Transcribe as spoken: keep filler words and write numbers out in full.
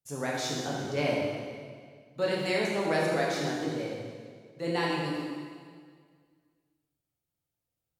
resurrection of the dead. But if there is no resurrection of the dead, then not even